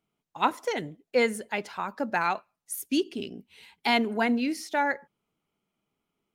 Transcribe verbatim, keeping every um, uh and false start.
often is I talk about speaking. And when you start